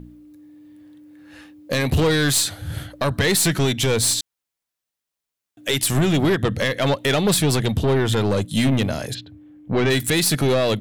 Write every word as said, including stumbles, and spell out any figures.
And employers are basically just, it's really weird, but it almost feels like employers are like unionized, where they basically all agree